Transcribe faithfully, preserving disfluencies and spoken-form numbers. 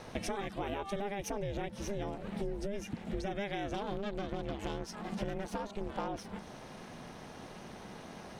C'est incroyable. C'est la réaction des gens qui, qui nous disent « Vous avez raison, on a besoin d'urgence ». C'est le message qui nous passe.